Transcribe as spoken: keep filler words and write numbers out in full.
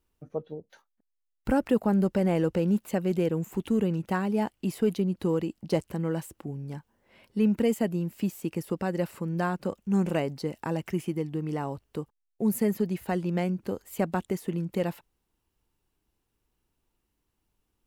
potuto. Proprio quando Penelope inizia a vedere un futuro in Italia, i suoi genitori gettano la spugna. L'impresa di infissi che suo padre ha fondato non regge alla crisi del duemilaotto. Un senso di fallimento si abbatte sull'intera famiglia.